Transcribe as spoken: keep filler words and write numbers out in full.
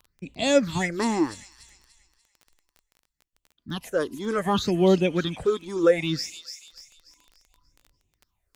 The everyman. That's the universal word that would include you ladies.